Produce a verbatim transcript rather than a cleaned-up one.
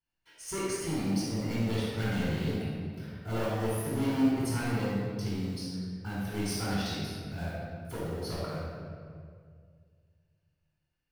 Six teams in the English Premier League, along with three Italian teams and three Spanish teams, uh, football, soccer.